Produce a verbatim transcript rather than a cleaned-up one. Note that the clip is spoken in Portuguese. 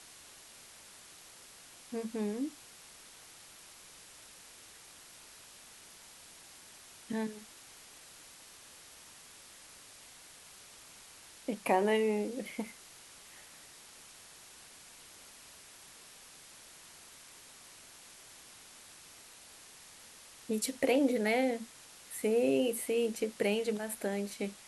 Uhum. Ah, e cada. E te prende, né? Sim, sim, te prende bastante.